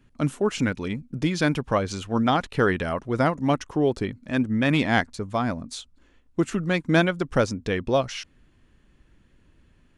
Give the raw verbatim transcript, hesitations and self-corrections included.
Unfortunately, these enterprises were not carried out without much cruelty and many acts of violence, which would make men of the present day blush.